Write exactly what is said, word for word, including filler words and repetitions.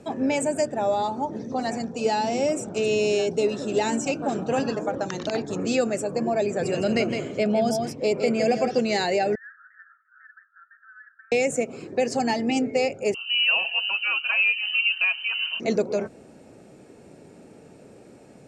Mesas de trabajo con las entidades eh, de vigilancia y control del departamento del Quindío, mesas de moralización donde hemos eh, tenido la oportunidad de hablar. Personalmente, el doctor